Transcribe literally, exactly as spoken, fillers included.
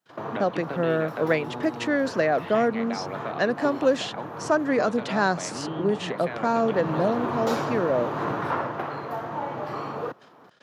helping her arrange pictures, lay out gardens, and accomplish sundry other tasks which a proud and melancholy hero